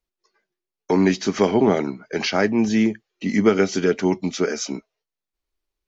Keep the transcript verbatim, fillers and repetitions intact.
Um nicht zu verhungern, entscheiden sie, die Überreste der Toten zu essen.